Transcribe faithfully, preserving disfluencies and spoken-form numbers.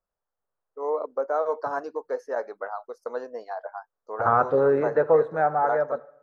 तो अब बताओ कहानी को कैसे आगे बढ़ाऊं, कुछ समझ नहीं आ रहा, थोड़ा हाँ तो तो ये दिमाग देखो, में इसमें हम आगे प्लाट बत,